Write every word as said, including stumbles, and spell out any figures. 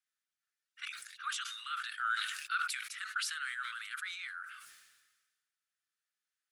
I would just love to earn up to ten percent of your money every year.